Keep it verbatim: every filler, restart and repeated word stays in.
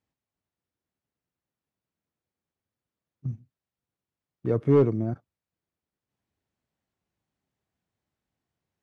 Hı. Yapıyorum ya.